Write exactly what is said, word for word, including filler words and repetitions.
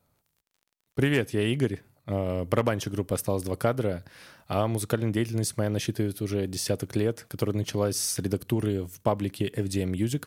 Привет, я Игорь, барабанщик группы «Осталось два кадра», а музыкальная деятельность моя насчитывает уже десяток лет, которая началась с редактуры в паблике эф ди эм Music,